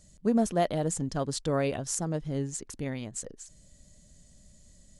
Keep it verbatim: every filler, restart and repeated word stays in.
We must let Edison tell the story of some of his experiences.